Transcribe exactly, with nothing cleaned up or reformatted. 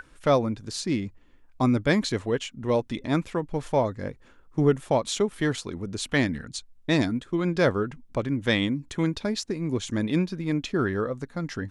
fell into the sea, on the banks of which dwelt the Anthropophagi, who had fought so fiercely with the Spaniards, and who endeavored, but in vain, to entice the Englishmen into the interior of the country.